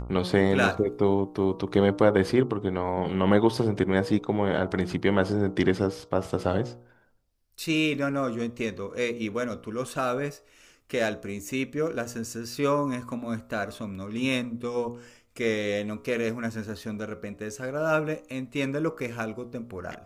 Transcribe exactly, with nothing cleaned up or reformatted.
No sé, no Claro. sé tú, tú, tú qué me puedas decir, porque no, no me gusta sentirme así como al principio me hacen sentir esas pastas, ¿sabes? Sí, no, no, yo entiendo. Eh, y bueno, tú lo sabes que al principio la sensación es como estar somnoliento, que no quieres una sensación de repente desagradable. Entiende lo que es algo temporal.